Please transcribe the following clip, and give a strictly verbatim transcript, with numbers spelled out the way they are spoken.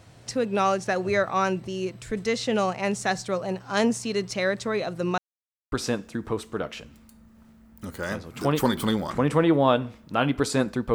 to acknowledge that we are on the traditional, ancestral, and unceded territory of the percent through post-production. Okay. So twenty twenty-one. twenty twenty-one, ninety percent through post